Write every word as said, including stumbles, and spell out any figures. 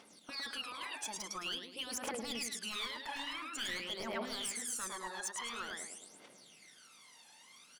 Looking attentively, he was convinced beyond a doubt that it was his son-in-law's palace.